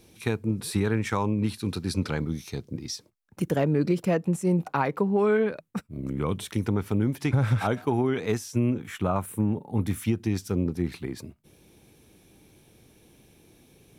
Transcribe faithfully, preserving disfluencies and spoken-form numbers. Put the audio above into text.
Serien schauen nicht unter diesen drei Möglichkeiten ist. Die drei Möglichkeiten sind Alkohol. Ja, das klingt einmal vernünftig. Alkohol, Essen, Schlafen und die vierte ist dann natürlich Lesen.